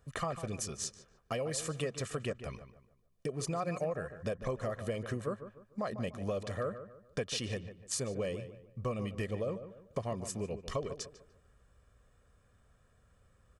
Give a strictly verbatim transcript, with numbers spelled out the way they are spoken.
Confidences. I always forget to forget them. It was not in order that Pocock Vancouver might make love to her, that she had sent away Bonamy Bigelow, the harmless little poet.